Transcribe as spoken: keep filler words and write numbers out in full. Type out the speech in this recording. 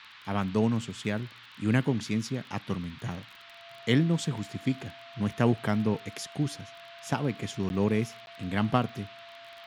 abandono social y una conciencia atormentada. Él no se justifica, no está buscando excusas, sabe que su dolor es, en gran parte,